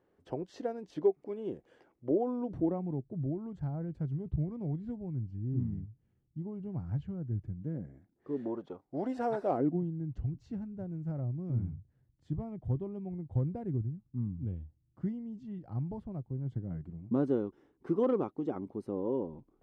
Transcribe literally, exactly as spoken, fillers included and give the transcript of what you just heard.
정치라는 직업군이 뭘로 보람을 얻고 뭘로 자아를 찾으며 돈은 어디서 버는지 음. 이걸 좀 아셔야 될 텐데. 그거 모르죠. 우리 사회가 알고 있는 정치한다는 사람은 음. 집안을 거덜러 먹는 건달이거든요. 음. 네. 그 이미지 안 벗어났거든요. 제가 알기로는. 맞아요. 그거를 바꾸지 않고서